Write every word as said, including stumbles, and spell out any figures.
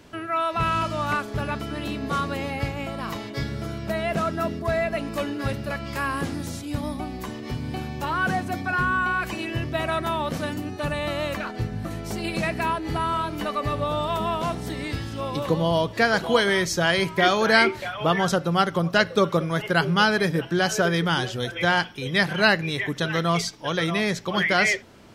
Robado hasta la primavera, pero no pueden con nuestra canción. Parece frágil, pero no se entrega. Sigue cantando como vos y yo. Y como cada jueves a esta hora vamos a tomar contacto con nuestras madres de Plaza de Mayo. Está Inés Ragni escuchándonos. Hola Inés, ¿cómo estás?